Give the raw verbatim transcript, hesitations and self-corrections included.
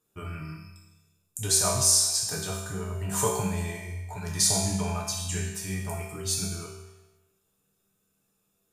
de service, c'est-à-dire qu'une fois qu'on est, qu'on est descendu dans l'individualité, dans l'égoïsme de